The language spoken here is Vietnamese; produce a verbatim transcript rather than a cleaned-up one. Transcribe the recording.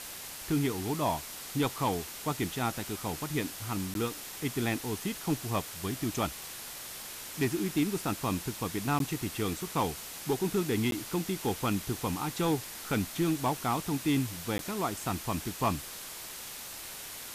Thương hiệu gỗ đỏ nhập khẩu qua kiểm tra tại cửa khẩu phát hiện hàm lượng ethylene oxide không phù hợp với tiêu chuẩn. Để giữ uy tín của sản phẩm thực phẩm Việt Nam trên thị trường xuất khẩu, Bộ Công Thương đề nghị Công ty Cổ phần Thực phẩm Á Châu khẩn trương báo cáo thông tin về các loại sản phẩm thực phẩm